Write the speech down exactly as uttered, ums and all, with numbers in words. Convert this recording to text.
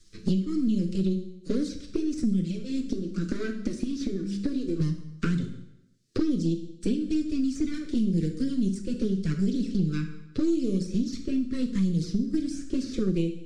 日本における公式テニスの黎明期に関わった選手の一人でもある。当時、全米テニスランキングろくいにつけていたグリフィンは、東洋選手権大会のシングルス決勝で